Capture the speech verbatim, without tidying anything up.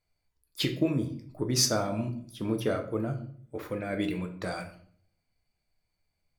Kikumi ku bisaamu kimu kyakuna ofuna abiri mu ttaano.